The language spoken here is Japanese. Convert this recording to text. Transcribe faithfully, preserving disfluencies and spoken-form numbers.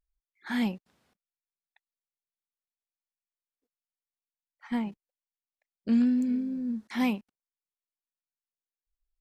はい。はい。うーん。はい。